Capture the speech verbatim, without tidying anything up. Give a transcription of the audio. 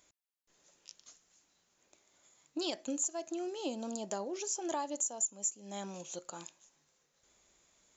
нет, танцевать не умею но мне до ужаса нравится осмысленная музыка